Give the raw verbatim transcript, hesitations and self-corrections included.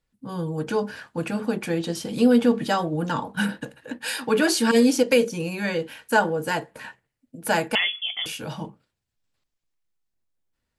嗯，我就我就会追这些，因为就比较无脑，我就喜欢一些背景音乐，在我在在干的时候。